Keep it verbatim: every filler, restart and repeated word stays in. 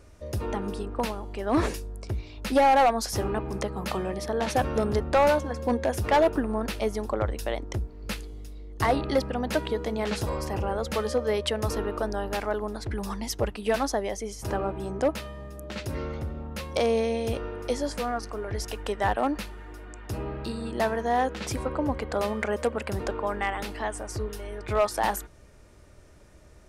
tan bien como quedó. Y ahora vamos a hacer un apunte con colores al azar, donde todas las puntas, cada plumón es de un color diferente. Ahí les prometo que yo tenía los ojos cerrados, por eso de hecho no se ve cuando agarro algunos plumones, porque yo no sabía si se estaba viendo. Eh, esos fueron los colores que quedaron. Y la verdad sí fue como que todo un reto, porque me tocó naranjas, azules, rosas.